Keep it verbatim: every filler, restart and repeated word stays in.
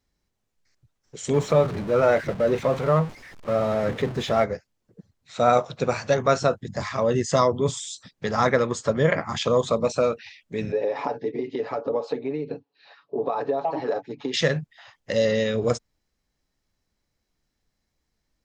خصوصا ان انا كان بقالي فتره ما ركبتش عجل، فكنت بحتاج مثلا بتاع حوالي ساعة ونص بالعجلة مستمر عشان أوصل مثلا من حد بيتي لحد مصر الجديدة، وبعدها أفتح الأبليكيشن. آه